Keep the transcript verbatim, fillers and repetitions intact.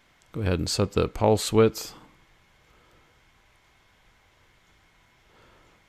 Go ahead and set the pulse width.